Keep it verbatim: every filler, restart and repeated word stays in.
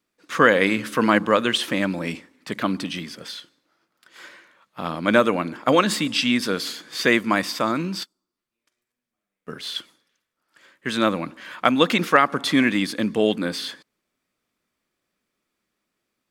pray for my brother's family to come to Jesus. Um, another one, I want to see Jesus save my sons. Verse. Here's another one. I'm looking for opportunities and boldness